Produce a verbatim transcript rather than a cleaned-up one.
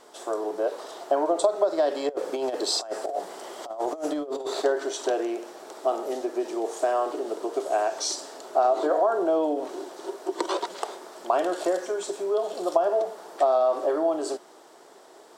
for a little bit. And we're going to talk about the idea of being a disciple. Uh, we're going to do a little character study on an individual found in the book of Acts. Uh, there are no minor characters, if you will, in the Bible. Um, everyone is